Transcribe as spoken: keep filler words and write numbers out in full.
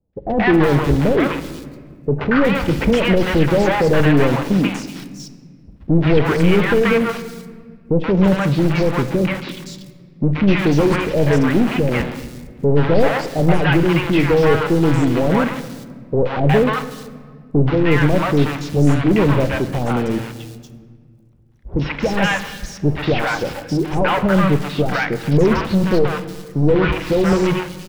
Everyone can make, but creates the can't make results that everyone sees. These work in your favor, just as much as these work against you. You choose to waste every weekend. The results of not getting to your goal as soon as you want it, or ever, is there as much as when you do invest the time and energy. Success distracts us. The outcome distracts us. Most people waste so many